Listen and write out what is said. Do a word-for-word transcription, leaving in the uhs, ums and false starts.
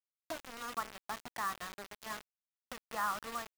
วันหยุดราชการนะหรือยังหยุดยาวด้วย